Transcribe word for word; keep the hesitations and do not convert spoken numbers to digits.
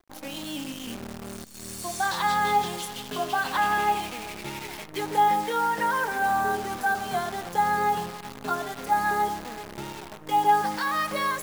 free. For my eyes, for my eyes, you can do no wrong. You got me all the time, all the time. They don't understand.